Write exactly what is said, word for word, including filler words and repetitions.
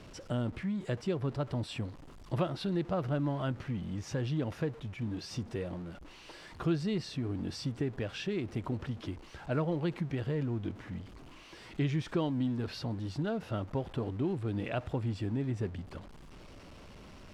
Un puits attire votre attention. Enfin, ce n'est pas vraiment un puits, il s'agit en fait d'une citerne. Creuser sur une cité perchée était compliqué, alors on récupérait l'eau de pluie. Et jusqu'en mille neuf cent dix-neuf, un porteur d'eau venait approvisionner les habitants.